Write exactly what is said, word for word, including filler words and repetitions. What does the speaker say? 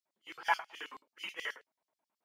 you have to be there